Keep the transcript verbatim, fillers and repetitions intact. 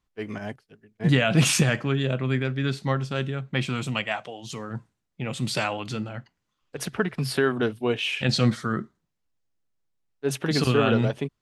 Big Macs every night. Yeah, exactly. Yeah, I don't think that'd be the smartest idea. Make sure there's some like apples or, you know, some salads in there. It's a pretty conservative wish. And some fruit. It's pretty So conservative. then, I think